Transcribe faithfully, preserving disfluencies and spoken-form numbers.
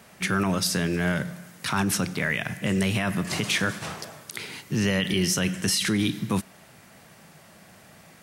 journalists in a conflict area, and they have a picture that is like the street before